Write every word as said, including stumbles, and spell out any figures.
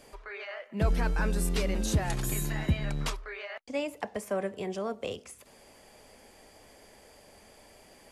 No cap, I'm just getting checks. Is that inappropriate? Today's episode of Angela Bakes.